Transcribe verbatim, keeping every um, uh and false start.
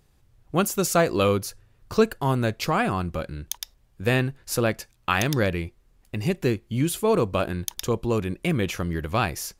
Once the site loads, click on the Try On button. Then select I am ready and hit the Use Photo button to upload an image from your device.